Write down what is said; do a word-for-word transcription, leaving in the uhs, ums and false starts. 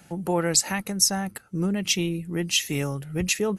borders Hackensack, Moonachie, Ridgefield, Ridgefield